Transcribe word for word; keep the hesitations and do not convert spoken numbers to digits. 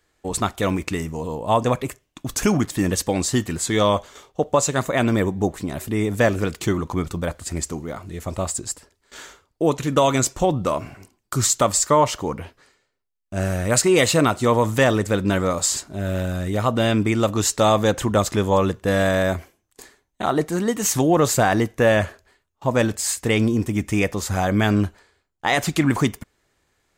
och snackar om mitt liv. Och, och, ja, det har varit ett otroligt fin respons hittills. Så jag hoppas jag kan få ännu mer bokningar. För det är väldigt, väldigt kul att komma ut och berätta sin historia. Det är fantastiskt. Åter till dagens podd då. Gustav Skarsgård. Eh, jag ska erkänna att jag var väldigt, väldigt nervös. Eh, jag hade en bild av Gustav. Jag trodde han skulle vara lite... Ja, lite, lite svår och så här. Lite... Ha väldigt sträng integritet och så här. Men... Nej, jag tycker det blev skit.